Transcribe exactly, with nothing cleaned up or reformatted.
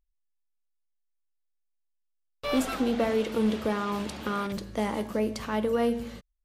These can be buried underground and they're a great hideaway